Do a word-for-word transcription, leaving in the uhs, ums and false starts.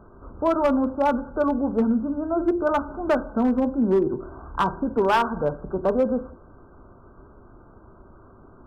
foram anunciados pelo governo de Minas e pela Fundação João Pinheiro. A titular da Secretaria de